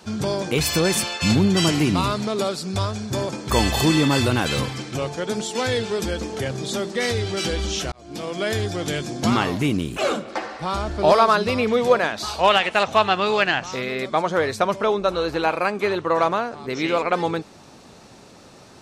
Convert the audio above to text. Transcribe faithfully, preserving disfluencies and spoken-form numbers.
Esto es Mundo Maldini con Julio Maldonado. Maldini. Hola Maldini, muy buenas. Hola, ¿qué tal Juanma? Muy buenas. Eh, vamos a ver, estamos preguntando desde el arranque del programa, debido sí. al gran momento